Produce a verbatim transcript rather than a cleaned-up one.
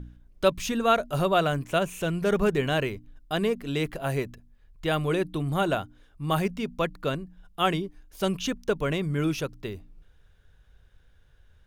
तपशीलवार अहवालांचा संदर्भ देणारे अनेक लेख आहेत, त्यामुळे तुम्हाला माहिती पटकन आणि संक्षिप्तपणे मिळू शकते.